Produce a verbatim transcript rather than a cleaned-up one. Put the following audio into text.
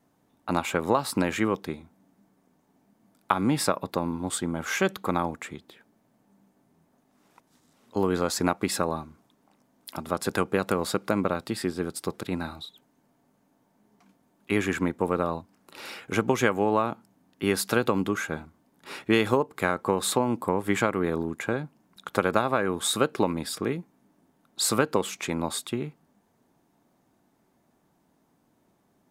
a naše vlastné životy. A my sa o tom musíme všetko naučiť. Louise si napísala dvadsiateho piateho septembra tisícdeväťstotrinásť. Ježiš mi povedal, že Božia vôľa je stredom duše. V jej hĺbke ako slnko vyžaruje lúče, ktoré dávajú svetlo mysli, svetosť činnosti